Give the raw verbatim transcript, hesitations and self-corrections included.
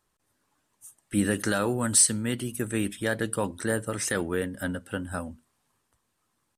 Bydd y glaw yn symud i gyfeiriad y gogledd-orllewin yn y prynhawn.